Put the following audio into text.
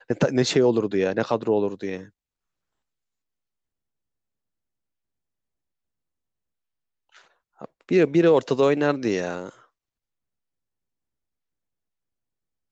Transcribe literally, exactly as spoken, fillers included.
Ne, ta- ne şey olurdu ya, ne kadro olurdu ya. Biri, biri ortada oynardı ya.